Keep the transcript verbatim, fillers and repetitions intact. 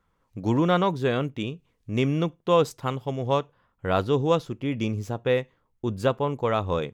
গুৰু নানক জয়ন্তী নিম্নোক্ত স্থানসমূহত ৰাজহুৱা ছুটীৰ দিন হিচাপে উদযাপন কৰা হয়: